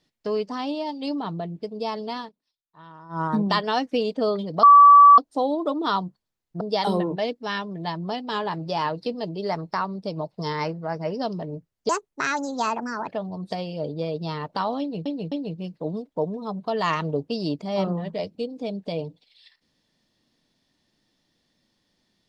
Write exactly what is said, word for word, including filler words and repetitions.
Tôi thấy á, nếu mà mình kinh doanh á, à, người ta Ừ. nói phi thương thì bất, bất phú, đúng không? Kinh doanh mình Ừ. mới mau mình làm mới mau làm giàu, chứ mình đi làm công thì một ngày và nghĩ là mình chắc bao nhiêu giờ đồng hồ ở trong công ty rồi về nhà tối nhiều khi nhiều khi nhiều khi cũng cũng không có làm được cái gì thêm nữa Ừ. để kiếm thêm tiền.